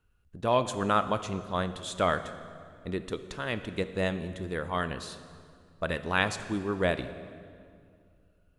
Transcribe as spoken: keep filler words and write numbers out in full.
The dogs were not much inclined to start, and it took time to get them into their harness, but at last we were ready.